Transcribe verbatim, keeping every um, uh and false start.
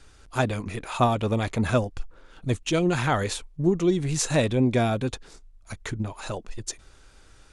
I don't hit harder than I can help, and if Jonah Harris would leave his head unguarded, I could not help hitting.